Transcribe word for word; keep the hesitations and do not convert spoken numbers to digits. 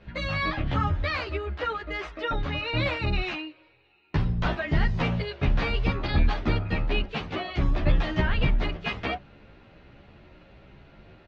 How dare you do this to me? அவள விட்டு விட்டு என்ன வந்து கட்டிக்கிட்டு வெத்தலாயிட்டு கெட்டு